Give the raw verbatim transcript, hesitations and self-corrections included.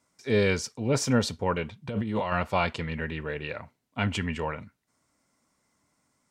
is listener-supported W R F I Community Radio. I'm Jimmy Jordan.